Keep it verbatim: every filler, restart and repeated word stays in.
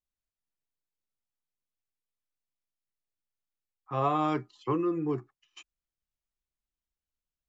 아, 저는 뭐